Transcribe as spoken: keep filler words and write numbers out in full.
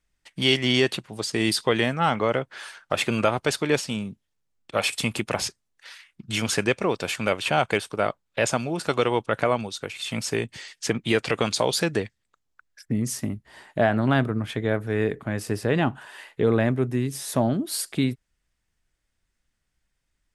E ele ia, tipo, você escolhendo, ah, agora, acho que não dava pra escolher assim, eu acho que tinha que ir pra, de um C D para outro, acho que não dava, tipo, ah, eu quero escutar essa música, agora eu vou pra aquela música, acho que tinha que ser, você ia trocando só o C D. Sim, sim. É, não lembro, não cheguei a ver, conhecer isso aí, não. Eu lembro de sons que